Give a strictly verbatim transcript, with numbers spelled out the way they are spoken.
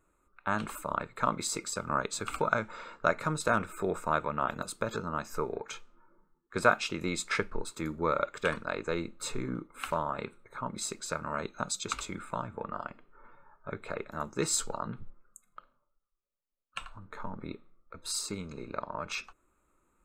and five. It can't be six, seven, or eight. So four, oh, that comes down to four, five, or nine. That's better than I thought. Because actually these triples do work, don't they? They two, five. It can't be six, seven, or eight. That's just two, five, or nine. Okay, now this one, one can't be obscenely large.